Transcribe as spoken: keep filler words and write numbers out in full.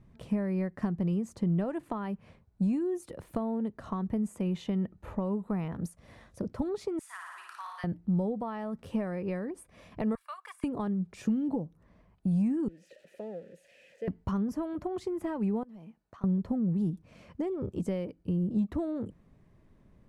carrier companies to notify used phone compensation programs. So 통신사, we call them mobile carriers, and we're focusing on 중고, used phones. 방송통신사위원회, 방통위는 이제 이 이통